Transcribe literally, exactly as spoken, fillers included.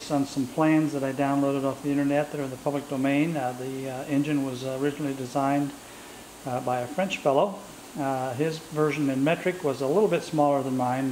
On some plans that I downloaded off the internet that are in the public domain. Uh, the uh, engine was originally designed uh, by a French fellow. Uh, his version in metric was a little bit smaller than mine.